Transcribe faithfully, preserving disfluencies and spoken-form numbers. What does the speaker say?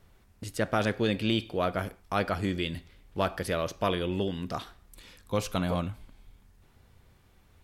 sitten siellä pääsee kuitenkin liikkua aika, aika hyvin, vaikka siellä olisi paljon lunta. Koska ne on?